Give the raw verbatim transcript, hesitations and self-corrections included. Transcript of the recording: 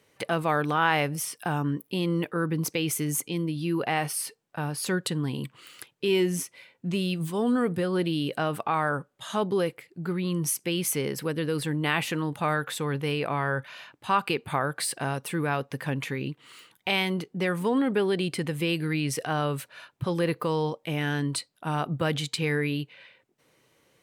of our lives um, in urban spaces in the U S uh, certainly is the vulnerability of our public green spaces, whether those are national parks or they are pocket parks uh, throughout the country, and their vulnerability to the vagaries of political and uh, budgetary